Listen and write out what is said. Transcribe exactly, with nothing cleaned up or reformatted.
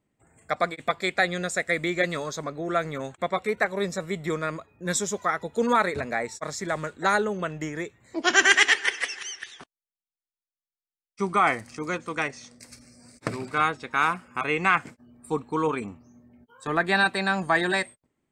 Kapag ipakita nyo na sa kaibigan nyo o sa magulang nyo, papakita ko rin sa video na nasusuka ako. Kunwari lang guys, para sila lalong mandiri. Sugar. Sugar to guys. Sugar, tsaka harina. Food coloring. So lagyan natin ng violet.